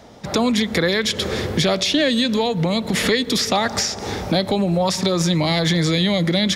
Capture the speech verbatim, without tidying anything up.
Cartão de crédito, já tinha ido ao banco, feito saques, né, como mostra as imagens aí, uma grande